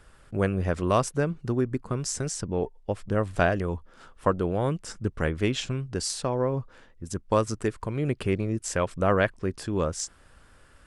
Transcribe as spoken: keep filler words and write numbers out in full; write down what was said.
When we have lost them, do we become sensible of their value? For the want, the privation, the sorrow is the positive communicating itself directly to us.